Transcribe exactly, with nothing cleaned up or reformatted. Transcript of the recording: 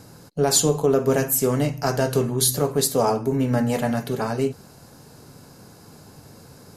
La sua collaborazione ha dato lustro a questo album in maniera naturale.